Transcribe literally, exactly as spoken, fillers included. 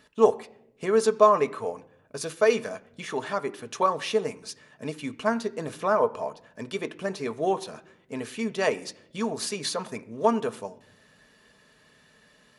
Look, here is a barleycorn. As a favour, you shall have it for twelve shillings, and if you plant it in a flower pot and give it plenty of water, in a few days you will see something wonderful."